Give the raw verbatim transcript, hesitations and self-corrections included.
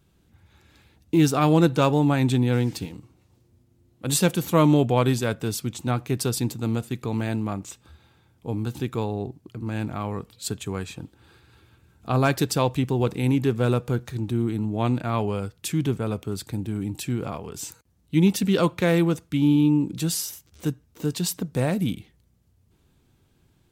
is I want to double my engineering team. I just have to throw more bodies at this, which now gets us into the mythical man month or mythical man hour situation. I like to tell people what any developer can do in one hour, two developers can do in two hours. You need to be okay with being just the, the just the baddie.